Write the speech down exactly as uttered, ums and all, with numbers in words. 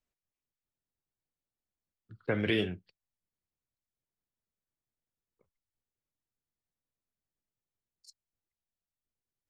تمرين.